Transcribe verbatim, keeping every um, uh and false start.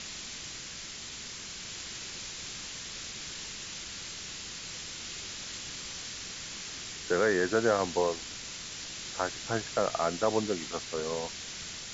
제가 예전에 한번 사십팔 시간 안 자본 적이 있었어요.